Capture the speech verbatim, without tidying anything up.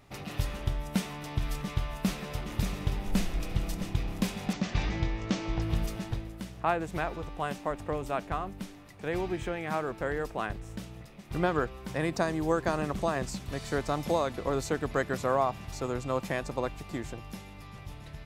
Hi, this is Matt with Appliance Parts Pros dot com. Today we'll be showing you how to repair your appliance. Remember, anytime you work on an appliance, make sure it's unplugged or the circuit breakers are off so there's no chance of electrocution.